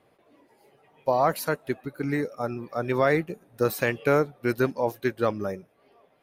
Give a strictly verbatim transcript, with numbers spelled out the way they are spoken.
Parts are typically univide the center rhythm of the drumline.